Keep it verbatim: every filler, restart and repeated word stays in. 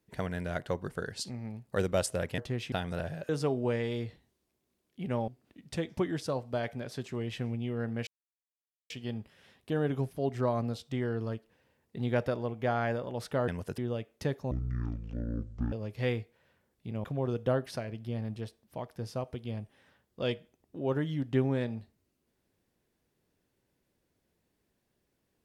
coming into October first, mm-hmm. or the best that I can. Tissue time that I had. There's a way, you know, take put yourself back in that situation when you were in Michigan, getting ready to go full draw on this deer, like, and you got that little guy, that little scar, and with it, you like tickling, like, hey, you know, come over to the dark side again and just fuck this up again. Like, what are you doing?